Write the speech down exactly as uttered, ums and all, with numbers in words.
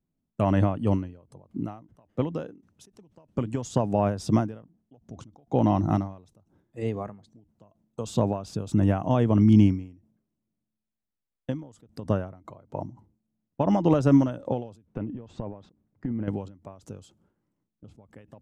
Tämä on ihan jonninjoutavat nämä tappelut. Sitten kun tappelut jossain vaiheessa, mä en tiedä loppuuko ne kokonaan N H L:stä. Ei varmasti. Mutta jossain vaiheessa, jos ne jää aivan minimiin, en mä usko, että tota jäädään kaipaamaan. Varmaan tulee semmoinen olo sitten jossain vaiheessa kymmenen vuosien päästä, jos, jos vaikka ei